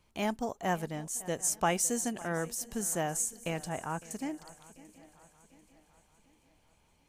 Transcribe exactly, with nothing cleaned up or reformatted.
ample evidence that spices and herbs possess antioxidant,